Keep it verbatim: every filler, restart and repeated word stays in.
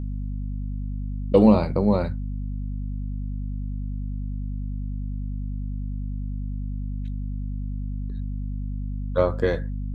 Đúng rồi, đúng rồi. Ok.